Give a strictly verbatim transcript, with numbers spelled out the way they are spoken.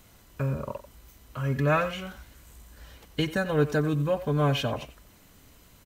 Euh, réglages. Éteindre le tableau de bord pendant la charge.